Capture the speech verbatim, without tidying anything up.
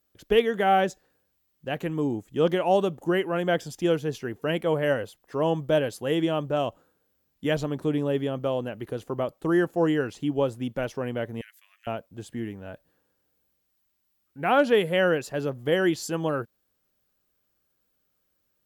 It's bigger guys that can move. You look at all the great running backs in Steelers history. Franco Harris, Jerome Bettis, Le'Veon Bell. Yes, I'm including Le'Veon Bell in that because for about three or four years, he was the best running back in the N F L. I'm not disputing that. Najee Harris has a very similar